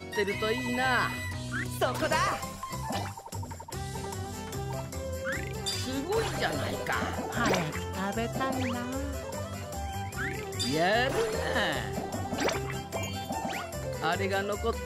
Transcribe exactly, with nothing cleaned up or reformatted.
ってるといいな。そこだ。すごいじゃないか。早く食べたいな。やるな。あれが残って